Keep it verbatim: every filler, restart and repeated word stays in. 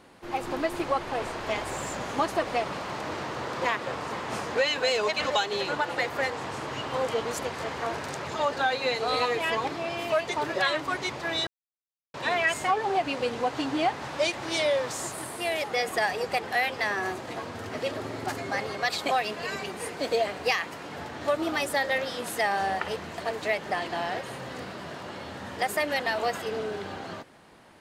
As domestic workers. Yes. Most of them. Yeah. 왜, 왜 여기로 많이? One of my friends. Oh, domestic worker. How old are you and where are you from? forty-three. I'm forty-three. How long have you been working here? Eight years. Here, there's uh, you can earn uh, a bit of money, much more in Philippines. Yeah. Yeah. For me, my salary is uh, eight hundred dollars. Last time when I was in